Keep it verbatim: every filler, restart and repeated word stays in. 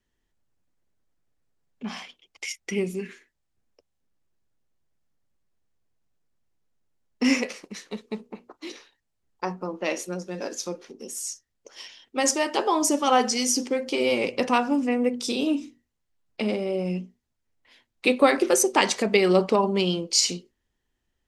Ai, que tristeza. Acontece nas melhores famílias. Mas foi até bom você falar disso, porque eu tava vendo aqui. É... Que cor que você tá de cabelo atualmente?